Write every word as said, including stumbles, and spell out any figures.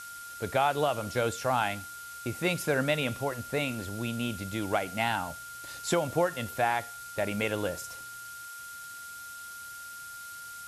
But God love him, Joe's trying. He thinks there are many important things we need to do right now. So important, in fact, that he made a list.